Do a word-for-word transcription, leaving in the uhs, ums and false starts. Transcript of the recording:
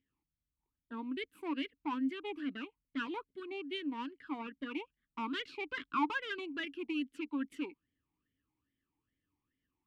অমৃতসরের পাঞ্জাবি ধাবায় পালক পনির দিয়ে নান খাওয়ার পরে আমার সেটা আবার অনেকবার খেতে ইচ্ছে করছে।